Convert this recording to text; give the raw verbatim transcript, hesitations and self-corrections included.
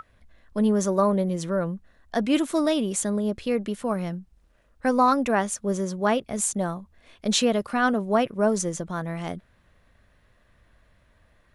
When he was alone in his room, a beautiful lady suddenly appeared before him. Her long dress was as white as snow, and she had a crown of white roses upon her head.